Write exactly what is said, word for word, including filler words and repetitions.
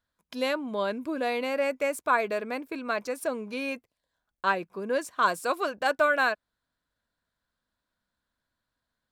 कितलें मनभुलयणें रे तें स्पायडरमॅन फिल्माचें संगीत. आयकूनच हांसो फुलता तोंडार.